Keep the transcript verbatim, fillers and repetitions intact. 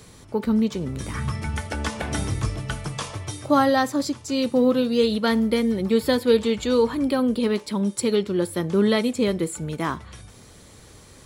고 격리 중입니다. 코알라 서식지 보호를 위해 입안된 뉴사우스웨일즈주 환경계획 정책을 둘러싼 논란이 재현됐습니다.